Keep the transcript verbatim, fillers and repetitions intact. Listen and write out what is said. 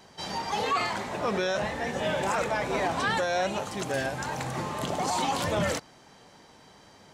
A little bit. Not too bad, not too bad.